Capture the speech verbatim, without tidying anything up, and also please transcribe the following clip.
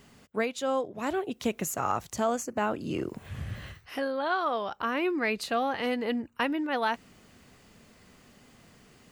Rachel, why don't you kick us off? Tell us about you. Hello, I'm Rachel, and, and I'm in my last